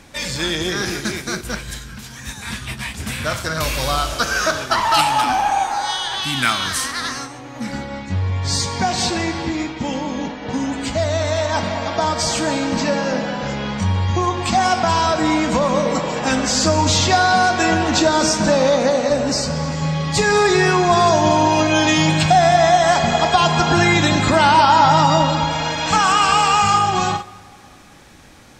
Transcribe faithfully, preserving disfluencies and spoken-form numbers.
That's gonna help a lot. He knows. Especially people who care about strangers, who care about evil and social injustice. Do you only care about the bleeding crowd?